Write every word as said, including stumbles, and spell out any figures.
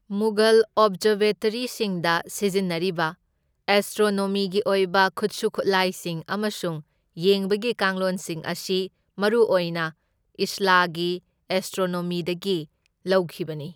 ꯃꯨꯘꯜ ꯑꯣꯕꯖꯔꯕꯦꯇꯔꯤꯁꯤꯡꯗ ꯁꯤꯖꯤꯟꯅꯔꯤꯕ ꯑꯦꯁꯇ꯭ꯔꯣꯅꯣꯃꯤꯒꯤ ꯑꯣꯏꯕ ꯈꯨꯠꯁꯨ ꯈꯨꯠꯂꯥꯏꯁꯤꯡ ꯑꯃꯁꯨꯡ ꯌꯦꯡꯕꯒꯤ ꯀꯥꯡꯂꯣꯟꯁꯤꯡ ꯑꯁꯤ ꯃꯔꯨꯑꯣꯏꯅ ꯏꯁꯂꯥꯒꯤ ꯑꯦꯁꯇ꯭ꯔꯣꯅꯣꯃꯤꯗꯒꯤ ꯂꯧꯈꯤꯕꯅꯤ꯫